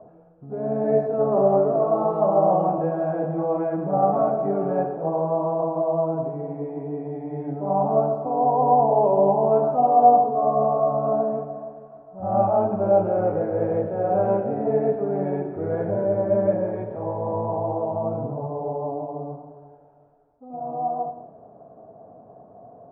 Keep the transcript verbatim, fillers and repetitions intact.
They surrounded your immaculate body, a source of life, and venerated it with great honor.